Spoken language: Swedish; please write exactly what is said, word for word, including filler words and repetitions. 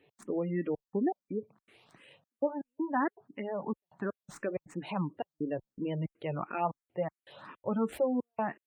står ju då på mig. Och in där och, och ska vi liksom hämta bilen med nyckeln och allt det. Och då får jag